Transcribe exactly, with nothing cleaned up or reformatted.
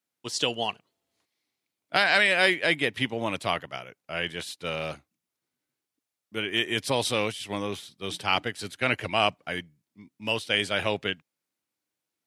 would still want him. I, I mean, I, I get people want to talk about it. I just, uh, but it, it's also it's just one of those those topics. It's going to come up. I most days I hope it